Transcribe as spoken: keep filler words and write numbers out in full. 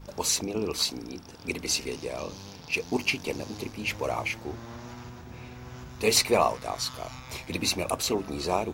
osmělil snít, kdybys věděl, že určitě neutrpíš porážku? To je skvělá otázka. Kdybys měl absolutní záruku,